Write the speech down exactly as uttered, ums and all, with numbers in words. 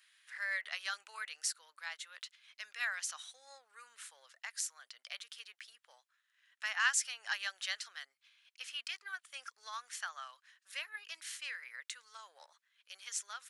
Heard a young boarding school graduate embarrass a whole room full of excellent and educated people by asking a young gentleman if he did not think Longfellow very inferior to Lowell in his love